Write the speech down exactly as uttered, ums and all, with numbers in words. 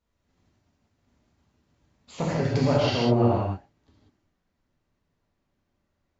Фактор два шалава.